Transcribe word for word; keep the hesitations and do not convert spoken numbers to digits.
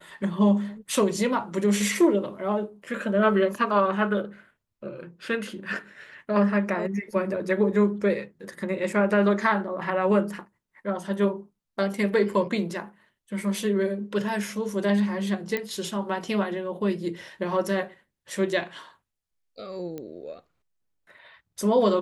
然后手机嘛，不就是竖着的嘛，然后就可能让别人看到了他的呃身体，然后他赶紧关掉，结果就被肯定 H R 大家都看到了，还来问他，然后他就当天被迫病假，就说是因为不太舒服，但是还是想坚持上班，听完这个会议，然后再休假。哦，怎么我的